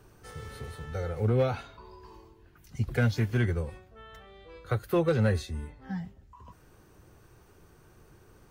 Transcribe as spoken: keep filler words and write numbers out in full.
そうそうそう。だから俺は、一貫して言ってるけど、格闘家じゃないし、はい、